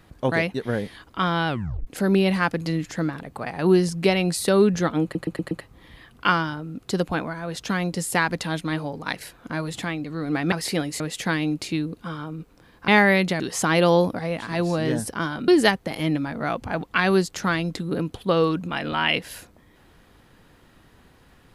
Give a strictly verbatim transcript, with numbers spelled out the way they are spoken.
Okay, right? Yeah, right. Um, for me, it happened in a traumatic way. I was getting so drunk um, to the point where I was trying to sabotage my whole life. I was trying to ruin my I was feeling. I was trying to um, marriage. I was suicidal. Right. Jeez, I was. Yeah. Um, I was at the end of my rope. I I was trying to implode my life.